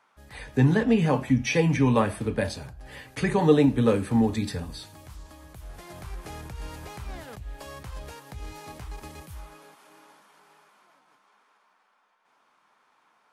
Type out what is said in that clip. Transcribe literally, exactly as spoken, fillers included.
Then let me help you change your life for the better. Click on the link below for more details.